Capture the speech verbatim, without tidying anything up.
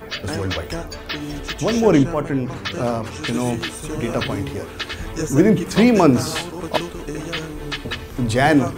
worldwide. One more important, uh, you know, data point here. Within three months, Jan